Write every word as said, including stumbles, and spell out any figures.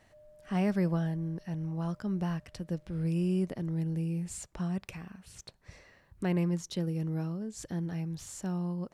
Hi everyone, and welcome back to the Breathe and Release podcast. My name is Jillian Rose, and I'm so